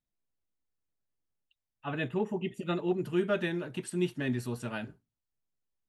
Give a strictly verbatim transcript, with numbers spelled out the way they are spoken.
Aber den Tofu gibst du dann oben drüber, den gibst du nicht mehr in die Soße rein.